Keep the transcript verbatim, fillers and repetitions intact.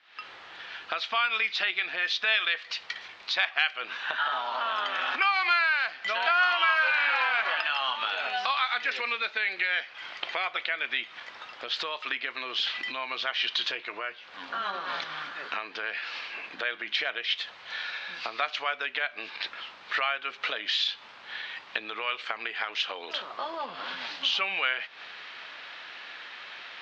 has finally taken her stairlift to heaven. Oh. Norma! Norma! Norma! Norma! Oh, I, I just one other thing. Uh, Father Kennedy has thoughtfully given us Norma's ashes to take away. Oh. And uh, they'll be cherished. And that's why they're getting pride of place in the royal family household. Oh. Somewhere